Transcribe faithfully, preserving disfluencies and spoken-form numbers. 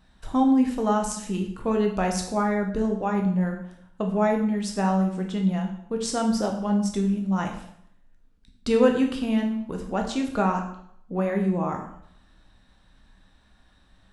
Homely philosophy quoted by Squire Bill Widener of Widener's Valley, Virginia, which sums up one's duty in life. Do what you can with what you've got, where you are.